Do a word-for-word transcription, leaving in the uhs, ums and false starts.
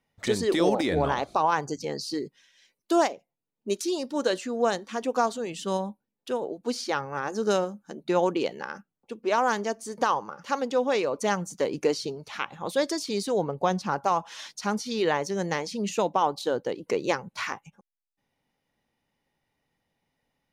就是我、哦、我来报案这件事。对，你进一步的去问，他就告诉你说，就我不想啊，这个很丢脸啊，就不要让人家知道嘛，他们就会有这样子的一个心态。所以这其实是我们观察到长期以来这个男性受暴者的一个样态。